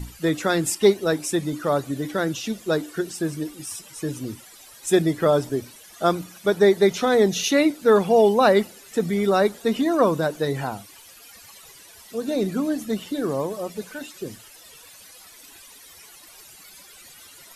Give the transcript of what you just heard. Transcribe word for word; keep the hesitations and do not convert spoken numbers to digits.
they try and skate like Sidney Crosby. They try and shoot like Sidney, Sidney, Sidney Crosby. Um, but they, they try and shape their whole life to be like the hero that they have. Well, again, who is the hero of the Christian?